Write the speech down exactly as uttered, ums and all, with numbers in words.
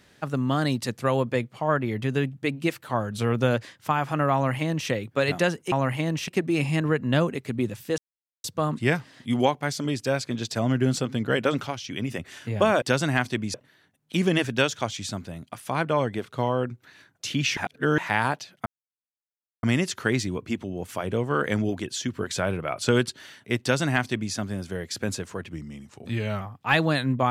have the money to throw a big party or do the big gift cards or the five hundred dollar handshake, but no. it does dollar handshake. It could be a handwritten note. It could be the fist bump. Yeah. You walk by somebody's desk and just tell them you're doing something great. It doesn't cost you anything, yeah. but it doesn't have to be, even if it does cost you something, a five dollar gift card, t-shirt, or hat. I mean, it's crazy what people will fight over and will get super excited about. So it's, it doesn't have to be something that's very expensive for it to be meaningful. Yeah. I went and bought